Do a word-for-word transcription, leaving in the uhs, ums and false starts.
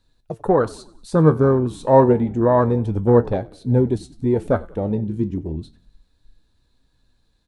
Of course, some of those already drawn into the vortex noticed the effect on individuals.